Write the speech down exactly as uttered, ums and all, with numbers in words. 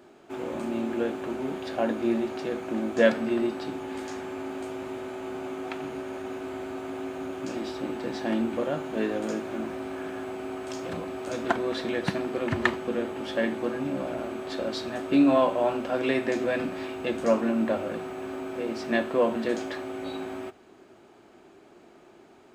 তো আমি এগুলো একটু ছাড় দিয়ে দিচ্ছি, একটু গ্যাপ দিয়ে দিচ্ছি। এটা সাইন করা হয়ে যাবে এখানে। এগুলো সিলেকশন করে গ্রুপ করে একটু সাইড করে নিই। আচ্ছা, স্ন্যাপিং অন থাকলেই দেখবেন এই প্রবলেমটা হয়। এই স্ন্যাপ টু অবজেক্ট